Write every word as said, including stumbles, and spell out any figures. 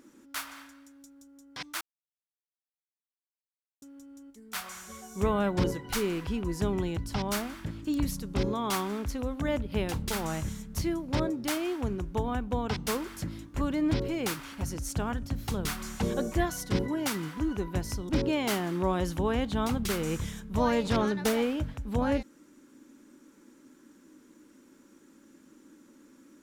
Roy was a pig, he was only a toy. He used to belong to a red-haired boy. Till one day when the boy bought a boat, put in the pig as it started to float. A gust of wind blew the vessel. Began Roy's voyage on the bay. Voyage on the bay, voyage.